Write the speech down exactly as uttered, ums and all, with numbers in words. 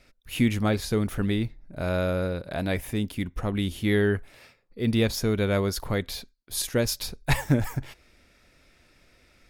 huge milestone for me. Uh, and I think you'd probably hear in the episode that I was quite stressed